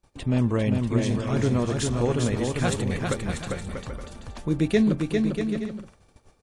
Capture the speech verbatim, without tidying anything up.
membrane using hydronautics automated casting equipment. We begin, we begin, begin, begin.